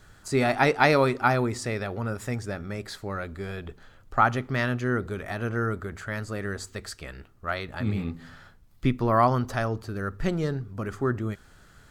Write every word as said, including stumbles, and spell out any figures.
See, I, I, I, always, I always say that one of the things that makes for a good project manager, a good editor, a good translator is thick skin, right? I mm-hmm. mean, people are all entitled to their opinion, but if we're doing